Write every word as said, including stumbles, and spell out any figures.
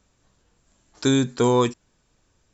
ты точно